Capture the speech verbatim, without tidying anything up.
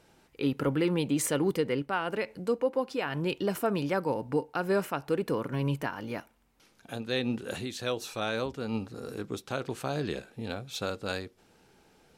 E i problemi di salute del padre, dopo pochi anni la famiglia Gobbo aveva fatto ritorno in Italia. And then his health failed and it was total failure, you know, so they